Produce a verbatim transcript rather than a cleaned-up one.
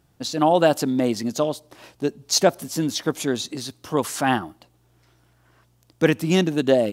And all that's amazing. It's all the stuff that's in the Scriptures is profound. But at the end of the day,